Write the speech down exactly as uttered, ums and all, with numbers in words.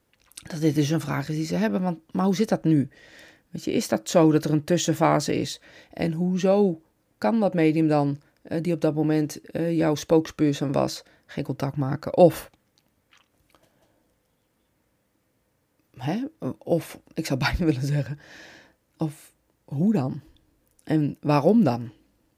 dat dit dus een vraag is die ze hebben. Want, maar hoe zit dat nu? Weet je, is dat zo dat er een tussenfase is? En hoezo kan dat medium dan, uh, die op dat moment uh, jouw spokesperson was, geen contact maken? Of, hè? Of, ik zou bijna willen zeggen, of hoe dan? En waarom dan?